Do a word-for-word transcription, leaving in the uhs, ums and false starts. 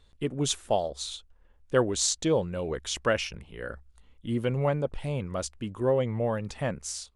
It was false. There was still no expression here, even when the pain must be growing more intense.